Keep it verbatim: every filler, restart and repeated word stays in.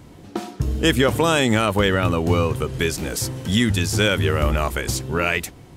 If you're flying halfway around the world for business, you deserve your own office, right?